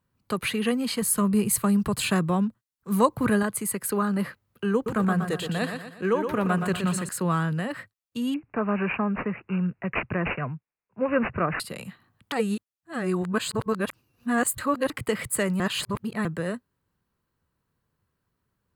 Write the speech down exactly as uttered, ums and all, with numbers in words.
to przyjrzenie się sobie i swoim potrzebom wokół relacji seksualnych lub, lub romantycznych, romantycznych lub romantyczno-seksualnych i towarzyszących im ekspresjom. Mówiąc prościej, czyli ty chceniesz,